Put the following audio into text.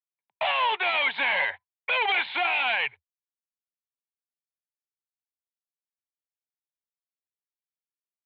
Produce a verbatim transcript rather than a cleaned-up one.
Bulldozer! Move aside!